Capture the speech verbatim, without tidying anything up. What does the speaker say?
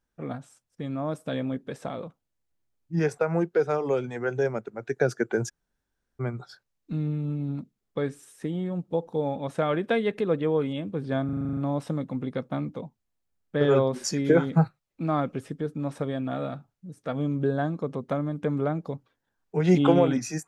Las- Si no, estaría muy pesado. Y está muy pesado lo del nivel de matemáticas que te enseñan menos. Mm, pues sí, un poco. O sea, ahorita ya que lo llevo bien, pues ya no se me complica tanto. Pero al Pero principio, sí, no, al principio no sabía nada. Estaba en blanco, totalmente en blanco. oye, ¿y cómo le Y hiciste?